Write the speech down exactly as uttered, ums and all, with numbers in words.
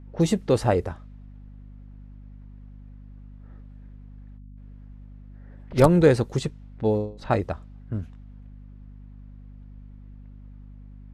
구십 도 사이다. 영 도에서 구십 도 사이다. 음.